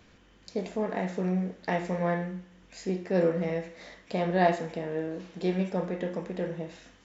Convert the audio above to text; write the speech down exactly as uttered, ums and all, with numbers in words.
headphone iphone iphone one speaker don't have camera iphone camera gaming computer computer don't have